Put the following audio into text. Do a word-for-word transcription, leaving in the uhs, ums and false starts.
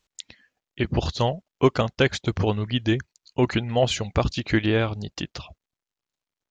Et pourtant, aucun texte pour nous guider, aucune mention particulière ni titre.